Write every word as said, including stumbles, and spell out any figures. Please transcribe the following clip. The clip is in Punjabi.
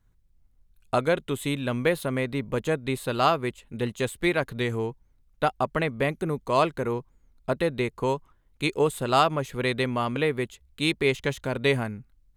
ਅਗਰ ਤੁਸੀਂ ਲੰਬੇ ਸਮੇਂ ਦੀ ਬੱਚਤ ਦੀ ਸਲਾਹ ਵਿੱਚ ਦਿਲਚਸਪੀ ਰੱਖਦੇ ਹੋ, ਤਾਂ ਆਪਣੇ ਬੈਂਕ ਨੂੰ ਕਾਲ ਕਰੋ ਅਤੇ ਦੇਖੋ ਕਿ ਉਹ ਸਲਾਹ ਮਸ਼ਵਰੇ ਦੇ ਮਾਮਲੇ ਵਿੱਚ ਕੀ ਪੇਸ਼ਕਸ਼ ਕਰਦੇ ਹਨ।